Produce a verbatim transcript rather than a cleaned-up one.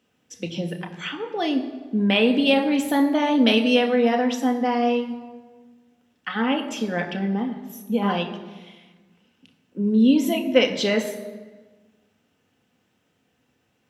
because I probably, maybe every Sunday, maybe every other Sunday, I tear up during Mass. Yeah. Like, music that just